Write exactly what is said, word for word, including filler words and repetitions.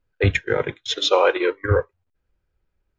Patriotic Society of Europe.